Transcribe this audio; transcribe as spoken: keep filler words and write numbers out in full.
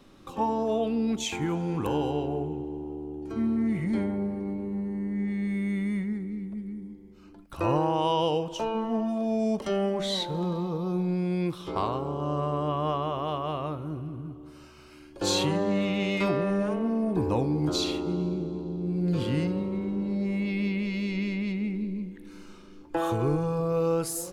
空琼楼玉宇，高处不胜寒。起舞弄清影，何似